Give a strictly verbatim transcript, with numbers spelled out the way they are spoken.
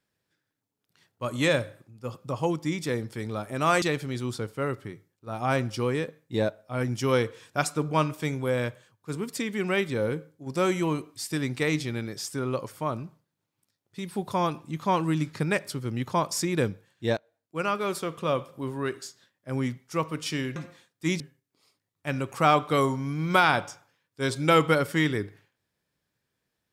But yeah, the the whole DJing thing, like, and DJing for me is also therapy. Like, I enjoy it. Yeah, I enjoy. That's the one thing where, because with T V and radio, although you're still engaging and it's still a lot of fun, people can't. You can't really connect with them. You can't see them. Yeah. When I go to a club with Ricks and we drop a tune, D J, and the crowd go mad, there's no better feeling.